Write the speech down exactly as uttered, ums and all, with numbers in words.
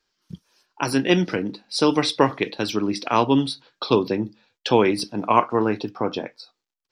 As an imprint, Silver Sprocket has released albums, clothing, toys and art-related projects.